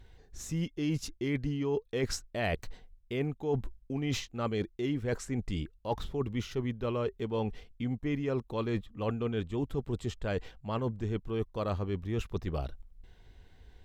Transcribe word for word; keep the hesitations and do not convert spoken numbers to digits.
সিএইচএডিও-এক্স এক এনকোভ উনিশ নামের এই ভ্যাকসিনটি অক্সফোর্ড বিশ্ববিদ্যালয় এবং ইম্পেরিয়াল কলেজ লন্ডনের যৌথ প্রচেষ্টায় মানবদেহে প্রয়োগ করা হবে বৃহস্পতিবার